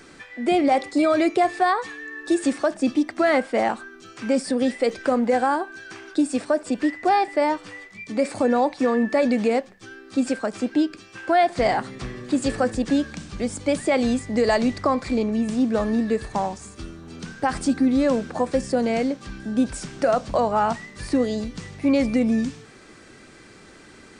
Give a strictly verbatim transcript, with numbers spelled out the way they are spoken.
Des vlads qui ont le cafard, qui s'y frottent s'y piquent point fr. Des souris faites comme des rats, qui s'y frottent s'y piquent point fr. Des frelons qui ont une taille de guêpe, qui s'y frottent s'y piquent point fr. Qui s'y frotte s'y pique, le spécialiste de la lutte contre les nuisibles en Île-de-France. Particulier ou professionnel, dites stop aux rats, souris, punaises de lit.